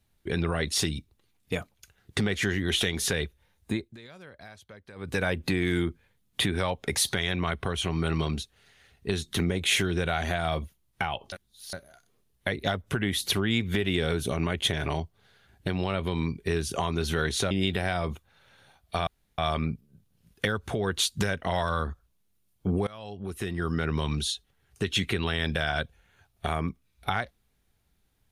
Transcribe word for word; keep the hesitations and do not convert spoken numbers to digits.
in the right seat. Yeah. To make sure you're staying safe. The the other aspect of it that I do to help expand my personal minimums is to make sure that I have out. I, I've produced three videos on my channel, and one of them is on this very subject. You need to have uh, um, airports that are well within your minimums that you can land at. Um, I